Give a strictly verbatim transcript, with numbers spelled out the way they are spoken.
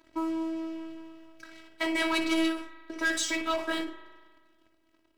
And then we do the third string open,